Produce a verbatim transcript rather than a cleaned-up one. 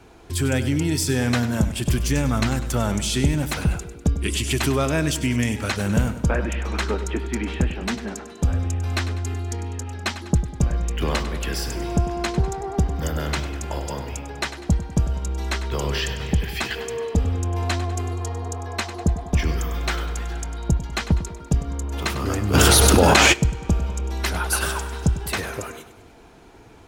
تو نگی میرسه منم که تو جمعم حتی همیشه یه نفرم، یکی که تو بغلش بیمه ای بدنم، بعدش خواستاد کسی ریشه‌شو میزنم. تو هم به کسمی ننمی آقامی داشمی رفیقم جون هم نمیدم تو فقط این بخص باش تهرانی